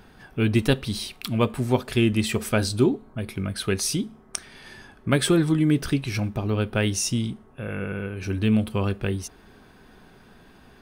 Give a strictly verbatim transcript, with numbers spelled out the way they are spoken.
euh, des tapis. On va pouvoir créer des surfaces d'eau avec le Maxwell C. Maxwell volumétrique, j'en parlerai pas ici, euh, je le démontrerai pas ici.